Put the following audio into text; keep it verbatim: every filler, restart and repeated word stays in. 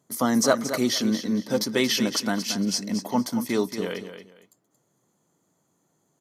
finds application in perturbation expansions in quantum field theory.